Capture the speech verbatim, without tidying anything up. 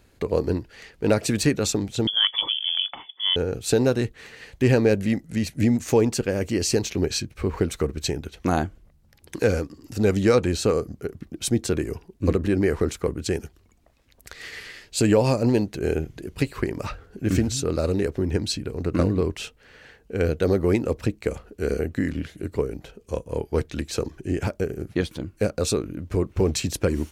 men, men aktiviteter som, som äh, sen är det det här med att vi, vi, vi får inte reagera känslomässigt på självskadebeteendet. Nej. Äh, för när vi gör det så smittar det ju mm. och då blir det mer självskadebeteende. Så jag har använt äh, prickschema. Det mm. finns att ladda ner på min hemsida under mm. downloads. Äh, där man går in och prickar äh, gul, grönt och, och rött liksom. I, äh, Just det. Ja, alltså på, på en tidsperiod.